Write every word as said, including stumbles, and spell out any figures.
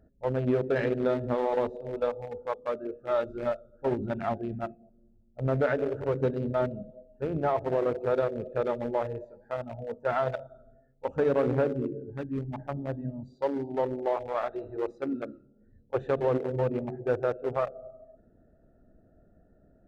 ومن يطع الله ورسوله فقد فاز فوزا عظيما. أما بعد إخوة الإيمان، فإن أفضل الكلام كلام الله سبحانه وتعالى، وخير الهدي هدي محمد صلى الله عليه وسلم، وشر الأمور محدثاتها،